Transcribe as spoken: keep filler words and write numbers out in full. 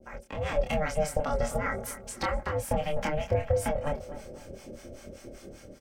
and then irresistible desserts. Start by saving thirty-three percent money.